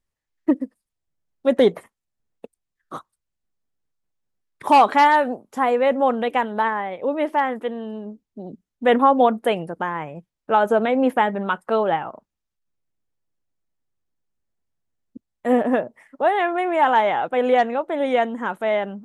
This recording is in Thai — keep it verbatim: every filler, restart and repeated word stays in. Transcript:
ไม่ติดขอแค่ใช้เวทมนต์ด้วยกันได้อุ้ยมีแฟนเป็นเป็นพ่อมดเจ๋งจะตายเราจะไม่มีแฟนเป็นมักเกิลแล้วเออเออเว้ยไม่มีอะไรอ่ะไปเรียนก็ไปเรียนหาแฟน